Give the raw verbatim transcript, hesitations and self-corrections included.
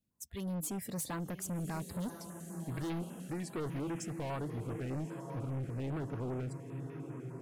Bringen Sie für das Landtagsmandat mit? Ich bringe dreißig Jahre Führungserfahrung in Verbänden oder Unternehmen über Rollen.